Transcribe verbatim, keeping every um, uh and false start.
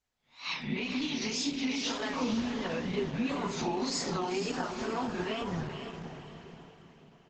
L'église est située sur la commune de Buire-aux-Fosses, dans les départements de l'Aisne.